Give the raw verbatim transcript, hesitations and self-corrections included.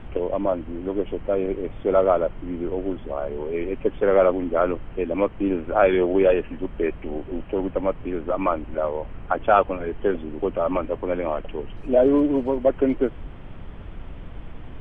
amanzi lokho saye eswelakala sibili okuzwayo ethethelakala kunjalo lama-bills ayo kuya esizubhedu uthola ukuthi ama-bills amanzi lawo atshaya khona phezulu kodwa amanzi akhona lengawatholi yayo baqinisesa